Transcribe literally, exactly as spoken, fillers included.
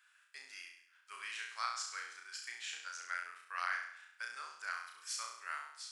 Indeed, the leisure class claims the distinction as a matter of pride, and no doubt with some grounds.